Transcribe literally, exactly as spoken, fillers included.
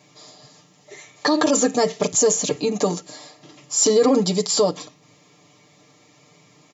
Как разогнать процессор Intel Celeron девятьсот?